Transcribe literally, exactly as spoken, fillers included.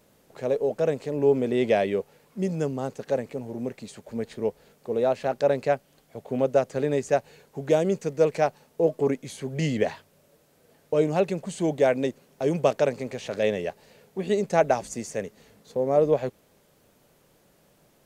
kale oo qarankan loo maleegayo midna maanta qarankan horumarkiisu kuma jiro golayaasha qaranka xukuumadda talinaysa hogaaminta dalka oo qori isu dhiiba waynu halkan ku soo gaarnay ayuun baa qarankan ka shaqeynaya wixii inta dhaafsiisani Soomaalidu waxay